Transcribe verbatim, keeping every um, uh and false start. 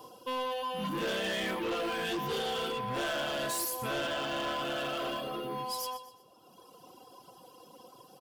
They were the best pals.